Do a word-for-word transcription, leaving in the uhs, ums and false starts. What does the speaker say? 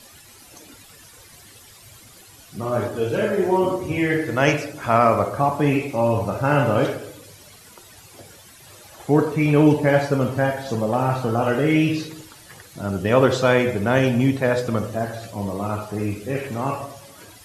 Now, does everyone here tonight have a copy of the handout? fourteen Old Testament texts on the last or latter days, and on the other side, the nine New Testament texts on the last days. If not,